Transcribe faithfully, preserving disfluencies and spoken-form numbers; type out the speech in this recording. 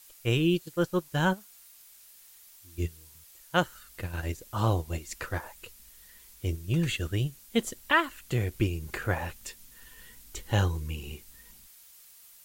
caged little dove? You tough guys always crack, and usually it's after being cracked. Tell me,